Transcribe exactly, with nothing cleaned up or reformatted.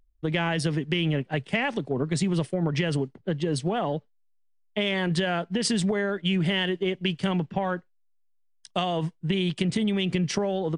the guise of it being a, a Catholic order, because he was a former Jesuit as well. And uh, this is where you had it, it become a part of the continuing control of the